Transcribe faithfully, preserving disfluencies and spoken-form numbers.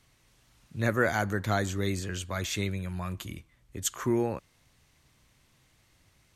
Never advertise razors by shaving a monkey. It's cruel.